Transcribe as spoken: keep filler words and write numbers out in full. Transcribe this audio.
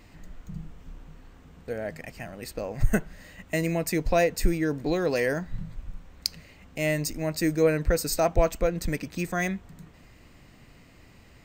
There, I, I can't really spell. And you want to apply it to your blur layer. And you want to go ahead and press the stopwatch button to make a keyframe.